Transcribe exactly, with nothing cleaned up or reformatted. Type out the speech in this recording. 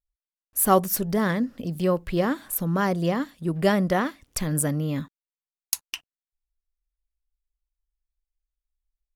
South Sudan, Ethiopia, Somalia, Uganda, Tanzania.